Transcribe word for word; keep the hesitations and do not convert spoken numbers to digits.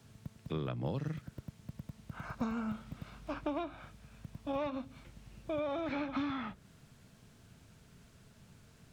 L'amor?